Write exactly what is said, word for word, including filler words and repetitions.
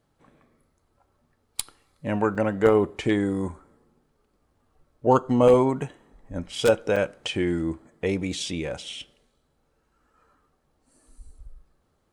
And we're going to go to work mode and set that to A B C S.